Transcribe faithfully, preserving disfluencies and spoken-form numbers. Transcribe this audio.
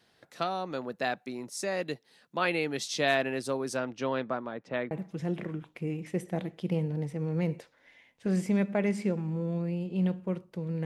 And with that being said, my name is Chad, and as always, I'm joined by my tag. Pues al rol que se está requiriendo en ese momento. Entonces sí me pareció muy inoportuna